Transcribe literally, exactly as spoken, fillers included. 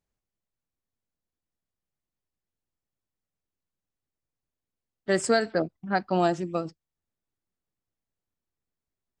Resuelto, ajá, como decís vos.